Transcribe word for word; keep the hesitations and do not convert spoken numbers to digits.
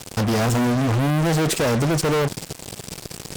अब यार हम ये सोच के आए थे कि चलो